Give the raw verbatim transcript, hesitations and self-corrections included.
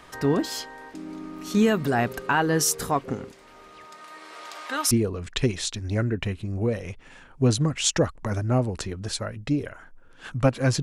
durch. Hier bleibt alles trocken. Deal of taste in the undertaking way was much struck by the novelty of this idea, but as it